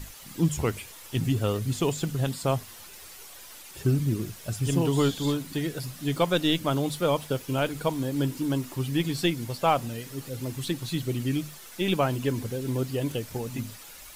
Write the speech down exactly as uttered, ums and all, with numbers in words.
udtryk, end vi havde. Vi så simpelthen så kedelige ud. Altså, vi Jamen, så... du, du, det, altså, det kan godt være, at det ikke var nogen svær opskrift, United kom med, men de, man kunne virkelig se den fra starten af. Ikke? Altså, man kunne se præcis, hvad de ville hele vejen igennem på den måde, de angreb på. Og det,